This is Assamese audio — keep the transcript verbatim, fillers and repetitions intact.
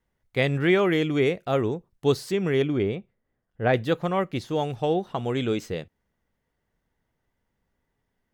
কেন্দ্ৰীয় ৰেলৱে আৰু পশ্চিম ৰেলৱেই ৰাজ্যখনৰ কিছু অংশও সামৰি লৈছে।